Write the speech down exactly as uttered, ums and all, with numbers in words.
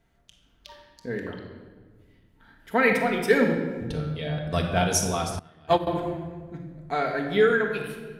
There you go. twenty twenty-two? Yeah, like that is the last time. Oh, uh, a year and a week.